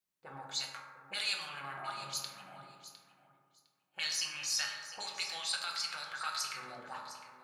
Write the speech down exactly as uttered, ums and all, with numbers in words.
Kirjallinen ohjeistaminen. Helsingissä huhtikuussa kaksituhattakaksikymmentä.